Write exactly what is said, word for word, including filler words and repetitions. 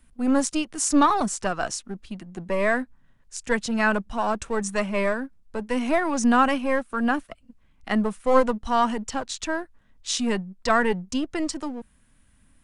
"We must eat the smallest of us," repeated the bear, stretching out a paw towards the hare. But the hare was not a hare for nothing, and before the paw had touched her, she had darted deep into the water.